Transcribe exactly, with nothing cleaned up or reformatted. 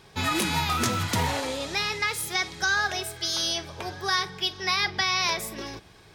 Лине наш святковий спів у блакить небесну.